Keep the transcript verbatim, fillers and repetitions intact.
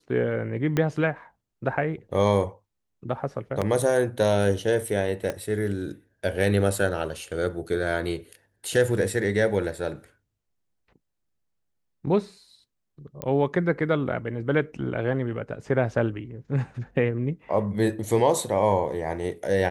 نجيب بيها سلاح، ده حقيقي. اه. ده حصل طب فعلا. مثلا انت شايف يعني تأثير الأغاني مثلا على الشباب وكده، يعني انت شايفه تأثير إيجابي ولا سلبي؟ بص، هو كده كده ال- بالنسبة لي الأغاني بيبقى تأثيرها سلبي. فاهمني؟ اه ب- في مصر اه يعني